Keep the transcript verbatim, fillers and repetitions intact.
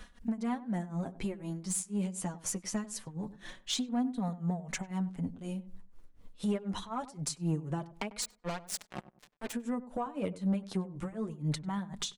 Madame Mel appearing to see herself successful, she went on more triumphantly. He imparted to you that extra light that was required to make you a brilliant match.